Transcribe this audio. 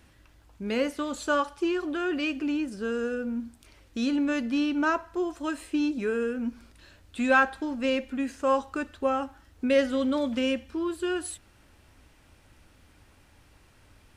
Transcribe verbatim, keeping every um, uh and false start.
Mais au sortir de l'église, il me dit, ma pauvre fille, tu as trouvé plus fort que toi, mais au nom d'épouse,